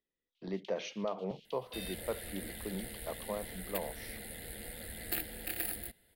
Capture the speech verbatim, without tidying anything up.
Les taches marron portent des papilles coniques à pointe blanche.